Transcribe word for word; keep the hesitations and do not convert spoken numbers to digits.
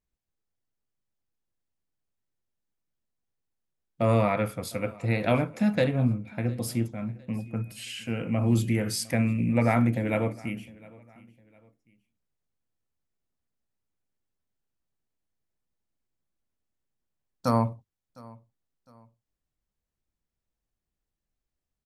اه عارفها، بس لعبتها او لعبتها تقريبا حاجات بسيطة يعني، ما كنتش مهووس بيها، بس كان ولاد عمي كانوا بيلعبوها كتير. اه